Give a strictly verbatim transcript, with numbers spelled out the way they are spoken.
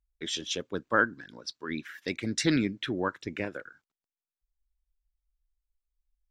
The relationship with Bergman was brief; they continued to work together.